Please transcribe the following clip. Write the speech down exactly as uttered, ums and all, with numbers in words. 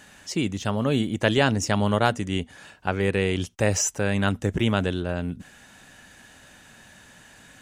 Sì, diciamo, noi italiani siamo onorati di avere il test in anteprima del...